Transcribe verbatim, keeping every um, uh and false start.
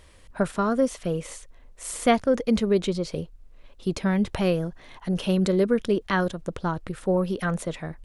Her father's face settled into rigidity. He turned pale and came deliberately out of the plot before he answered her.